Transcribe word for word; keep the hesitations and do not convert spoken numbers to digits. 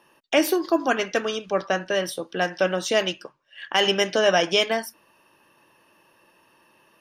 Es un componente muy importante del zooplancton oceánico, alimento de ballenas,